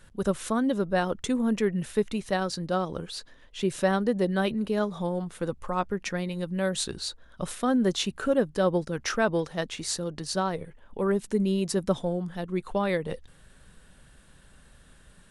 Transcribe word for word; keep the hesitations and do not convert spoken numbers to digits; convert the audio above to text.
With a fund of about two hundred fifty thousand dollars, she founded the Nightingale Home for the Proper Training of Nurses, a fund that she could have doubled or trebled had she so desired, or if the needs of the home had required it.